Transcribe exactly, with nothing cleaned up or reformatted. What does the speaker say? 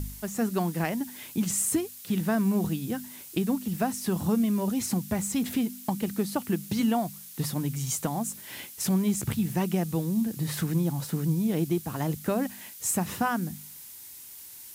ça se gangrène, il sait qu'il va mourir et donc il va se remémorer son passé. Il fait en quelque sorte le bilan de son existence. Son esprit vagabonde de souvenir en souvenir, aidé par l'alcool. Sa femme